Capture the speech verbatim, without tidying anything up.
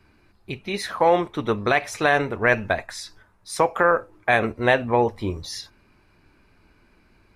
It is home to the Blaxland Redbacks soccer and netball teams.